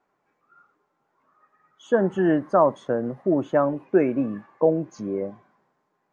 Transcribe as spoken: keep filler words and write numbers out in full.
甚至造成互相对立攻讦。